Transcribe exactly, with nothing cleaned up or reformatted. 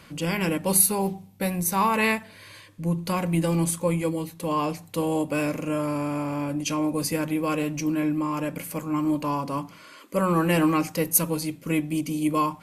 Genere, posso pensare buttarmi da uno scoglio molto alto per, eh, diciamo così, arrivare giù nel mare per fare una nuotata, però non era un'altezza così proibitiva.